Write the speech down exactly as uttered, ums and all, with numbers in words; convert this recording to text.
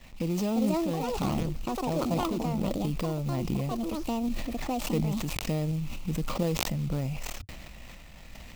It is only the first time, else I couldn't let you go, my dear. Finish the stem with a close embrace.